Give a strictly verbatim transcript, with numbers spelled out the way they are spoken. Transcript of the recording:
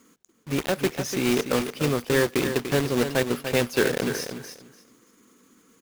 The efficacy of chemotherapy depends on the type of cancer and the